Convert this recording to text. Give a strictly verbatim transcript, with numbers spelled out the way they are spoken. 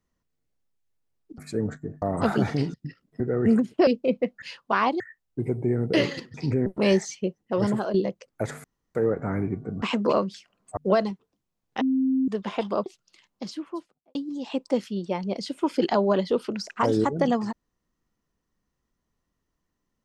مفيش اي مشكله. اه قوي كده قوي وعارف بجد، جامد قوي جامد. ماشي، طب انا بشوف هقول لك اشوف في اي وقت عادي جدا. بحبه قوي، وانا بحبه قوي اشوفه في اي حته فيه، يعني اشوفه في الاول، اشوفه في النص، عارف، حتى ايوه لو